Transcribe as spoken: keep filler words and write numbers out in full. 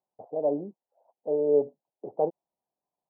hacer ahí, eh, estaría